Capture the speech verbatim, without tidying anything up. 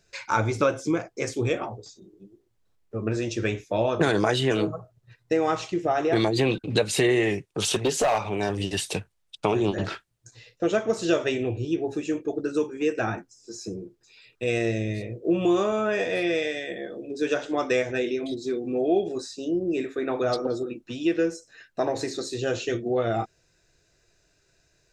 A vista lá de cima é surreal, assim. Pelo menos a gente vê em foto. Não, imagino. Então, eu acho que vale a... Imagino, deve ser, deve ser bizarro, né, a vista. Tão lindo. É. Então, já que você já veio no Rio, vou fugir um pouco das obviedades, assim. É, o M A M, é, o Museu de Arte Moderna, ele é um museu novo, sim, ele foi inaugurado nas Olimpíadas, então não sei se você já chegou a